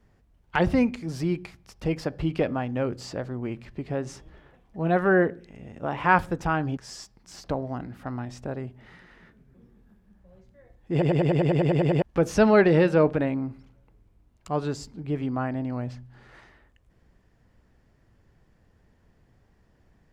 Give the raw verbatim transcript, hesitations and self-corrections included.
I think Zeke takes a peek at my notes every week because whenever, like half the time he's stolen from my study. Yeah. But similar to his opening, I'll just give you mine anyways.